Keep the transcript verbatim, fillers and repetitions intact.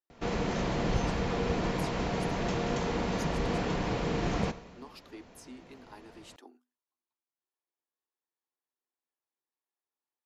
Noch strebt sie in eine Richtung.